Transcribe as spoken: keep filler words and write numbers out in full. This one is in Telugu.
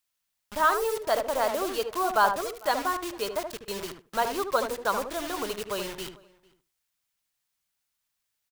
ధాన్యం సరఫరాలో ఎక్కువ భాగం సంబాజీ చేత చిక్కింది మరియు కొంత సముద్రంలో మునిగిపోయింది.